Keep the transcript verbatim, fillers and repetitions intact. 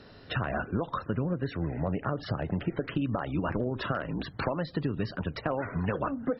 Tyre, lock the door of this room on the outside and keep the key by you at all times. Promise to do this and to tell no one. But